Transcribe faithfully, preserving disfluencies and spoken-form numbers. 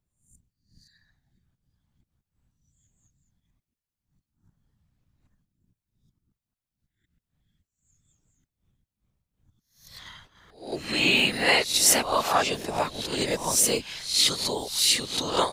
Oui, mais tu sais, parfois je ne peux pas contrôler mes pensées, surtout, surtout dans,